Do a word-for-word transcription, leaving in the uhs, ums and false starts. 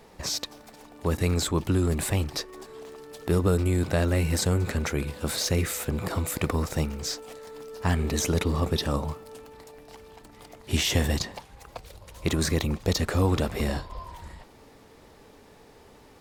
where things were blue and faint, Bilbo knew there lay his own country of safe and comfortable things, and his little hobbit hole. He shivered. It was getting bitter cold up here.